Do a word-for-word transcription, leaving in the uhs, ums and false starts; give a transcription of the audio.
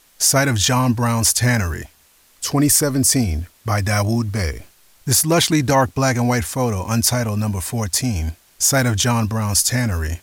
Site of John Brown's Tannery, twenty seventeen, by Dawood Bey. This lushly dark black and white photo, untitled number fourteen, Site of John Brown's Tannery,